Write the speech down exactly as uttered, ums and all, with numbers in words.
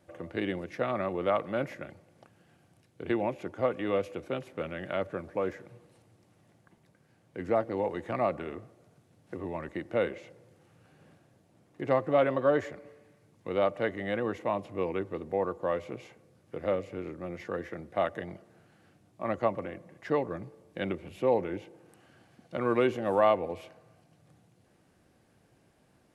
competing with China without mentioning that he wants to cut U S defense spending after inflation. Exactly what we cannot do if we want to keep pace. He talked about immigration without taking any responsibility for the border crisis that has his administration packing unaccompanied children into facilities and releasing arrivals